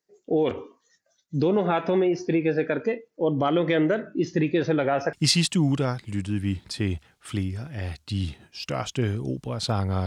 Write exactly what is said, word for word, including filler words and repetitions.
और दोनों हाथों में इस तरीके से करके और बालों के अंदर इस तरीके से लगा सकते. I sidste uge der lyttede vi til flere af de største operasangere